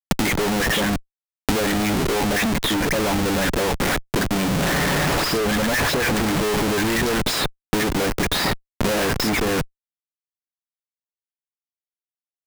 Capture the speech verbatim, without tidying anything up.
information that you or magnitude along the line of fifteen. So in the next session we go to the results, visualizers, where you